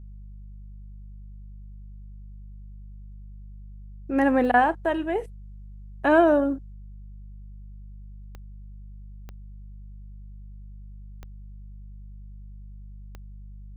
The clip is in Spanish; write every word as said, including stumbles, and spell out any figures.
Mermelada, tal vez. Oh,